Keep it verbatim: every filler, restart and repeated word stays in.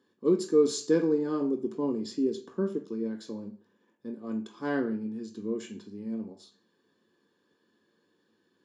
Oates goes steadily on with the ponies. He is perfectly excellent and untiring in his devotion to the animals.